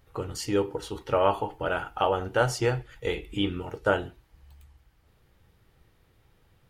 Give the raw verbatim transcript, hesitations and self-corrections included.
conocido por sus trabajos para Avantasia e Immortal.